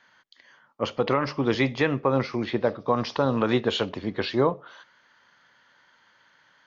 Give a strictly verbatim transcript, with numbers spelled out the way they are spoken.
Els patrons que ho desitgen poden sol·licitar que conste en la dita certificació